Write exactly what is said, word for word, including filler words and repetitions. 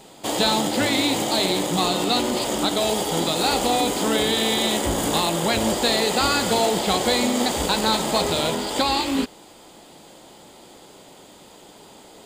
Down trees, I eat my lunch, I go to the lavatory. On Wednesdays I go shopping and have buttered scones.